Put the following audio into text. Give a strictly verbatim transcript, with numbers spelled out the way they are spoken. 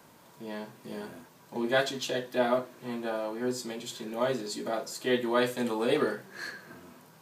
Yeah, yeah. yeah. Well, we got you checked out, and uh, we heard some interesting noises. You about scared your wife into labor.